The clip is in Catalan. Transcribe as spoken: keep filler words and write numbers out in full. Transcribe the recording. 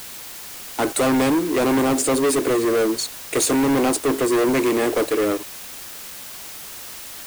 Actualment hi ha nomenats dos vicepresidents, que són nomenats pel president de Guinea Equatorial.